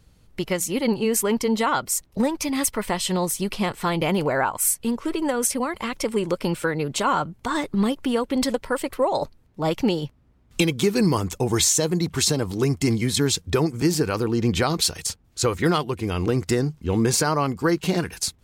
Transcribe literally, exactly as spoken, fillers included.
Because you didn't use LinkedIn Jobs. LinkedIn has professionals you can't find anywhere else, including those who aren't actively looking for a new job, but might be open to the perfect role, like me. In a given month, over seventy percent of LinkedIn users don't visit other leading job sites. So if you're not looking on LinkedIn, you'll miss out on great candidates